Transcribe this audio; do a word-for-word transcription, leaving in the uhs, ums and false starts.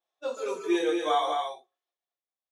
a little bit about